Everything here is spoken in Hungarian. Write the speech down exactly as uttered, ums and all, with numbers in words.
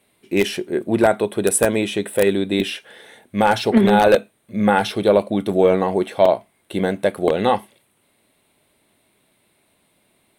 És úgy látod, hogy a személyiségfejlődés másoknál uh-huh. máshogy alakult volna, hogyha kimentek volna?